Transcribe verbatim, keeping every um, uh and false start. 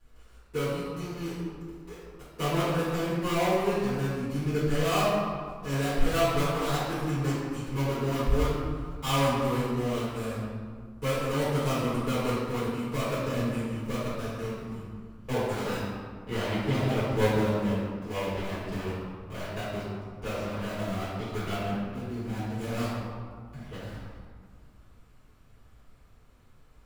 So you someone has something for always, and then you give me the payoff, and that payoff doesn't actively make each moment more important. I'll enjoy it more than, but it all depends on the double important. You fuck up the ending, you fuck up that joke for me. Okay. Yeah, you can't have a program and blow the end too. Like, that just doesn't, uh, it's redundant. Yeah.